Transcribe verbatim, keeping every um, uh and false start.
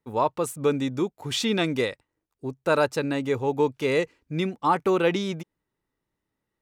ವಾಪಸ್ ಬಂದಿದ್ದು ಖುಷಿ ನಂಗೆ. ಉತ್ತರ ಚೆನ್ನೈಗೆ ಹೋಗೋಕ್ಕೆ ನಿಮ್ ಆಟೋ ರೆಡಿ ಇದ್ಯಾ?